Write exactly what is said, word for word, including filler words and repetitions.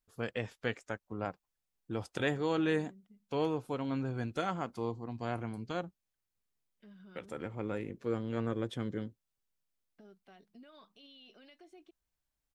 Fue espectacular. Los tres goles, Excelente. todos fueron en desventaja, todos fueron para remontar. Ajá, Pero ojalá y puedan ganar la Champions. total. No, y una cosa que